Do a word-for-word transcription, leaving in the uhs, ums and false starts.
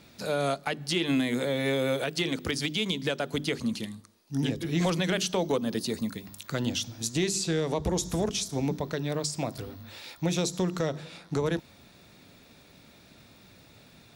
отдельных, отдельных произведений для такой техники? Нет. Их... Можно играть что угодно этой техникой? Конечно. Здесь вопрос творчества мы пока не рассматриваем. Мы сейчас только говорим...